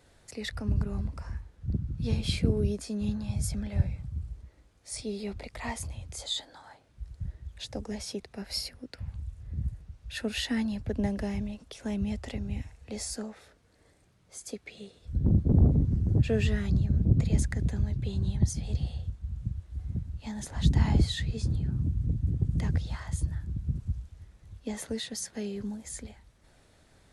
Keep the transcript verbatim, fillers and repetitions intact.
Слишком громко я ищу уединение с землей, с ее прекрасной тишиной, что гласит повсюду шуршание под ногами километрами лесов, степей, жужжанием, трескотом и пением зверей. Я наслаждаюсь жизнью так ясно. Я слышу свои мысли